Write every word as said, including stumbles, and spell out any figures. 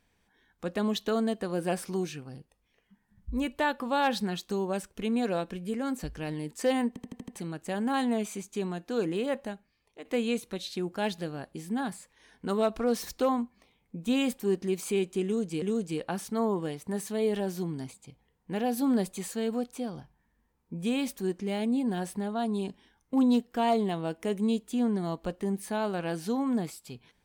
потому что он этого заслуживает. Не так важно, что у вас, к примеру, определен сакральный центр, эмоциональная система, то или это. Это есть почти у каждого из нас. Но вопрос в том, действуют ли все эти люди, люди, основываясь на своей разумности, на разумности своего тела. Действуют ли они на основании уникального когнитивного потенциала разумности,